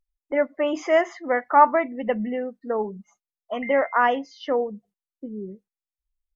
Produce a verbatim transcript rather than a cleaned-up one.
Their faces were covered with the blue clothes, and their eyes showed fear.